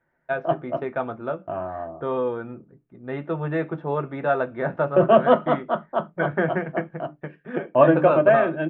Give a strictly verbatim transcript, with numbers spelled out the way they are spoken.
से पीछे का मतलब। हाँ। तो न- नहीं तो मुझे कुछ और बीरा लग गया था समझ में कि और इनका ऐसा पता था। है